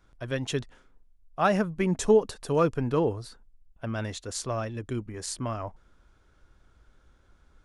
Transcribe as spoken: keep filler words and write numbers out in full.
I ventured. I have been taught to open doors. I managed a sly, lugubrious smile.